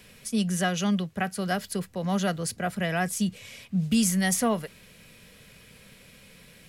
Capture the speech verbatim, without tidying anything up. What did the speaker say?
z Zarządu Pracodawców Pomorza do spraw relacji biznesowych.